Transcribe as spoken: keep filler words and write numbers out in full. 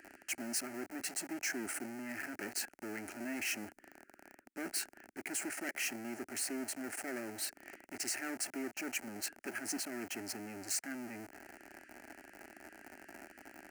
judgments are admitted to be true from mere habit or inclination, but because reflection neither precedes nor follows, it is held to be a judgment that has its origins in the understanding.